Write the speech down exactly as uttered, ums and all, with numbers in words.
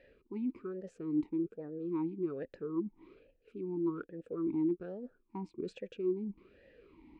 Will you condescend to inform me how you know it, Tom? If you will not inform Annabel?" asked Mister Channing.